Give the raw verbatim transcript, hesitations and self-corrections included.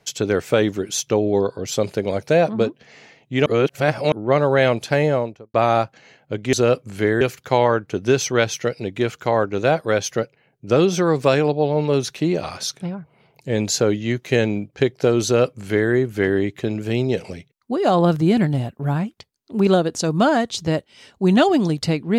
to their favorite store or something like that. Mm-hmm. But you don't run around town to buy a gift very gift card to this restaurant and a gift card to that restaurant. Those are available on those kiosks. They are. And so you can pick those up very, very conveniently. We all love the internet, right? We love it so much that we knowingly take risks